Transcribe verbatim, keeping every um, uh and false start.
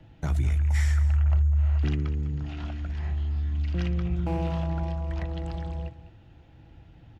na věk.